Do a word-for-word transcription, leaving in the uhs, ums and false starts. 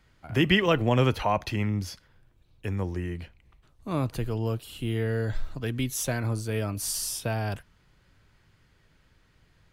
They beat like one of the top teams in the league. I'll take a look here. They beat San Jose on Saturday.